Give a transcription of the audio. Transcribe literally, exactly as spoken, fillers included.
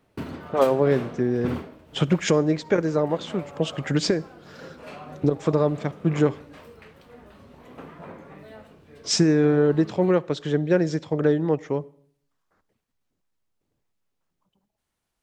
Ouais, en vrai, t'es- surtout que je suis un expert des arts martiaux, je pense que tu le sais. Donc faudra me faire plus dur. C'est euh, l'étrangleur, parce que j'aime bien les étrangler à une main, tu vois.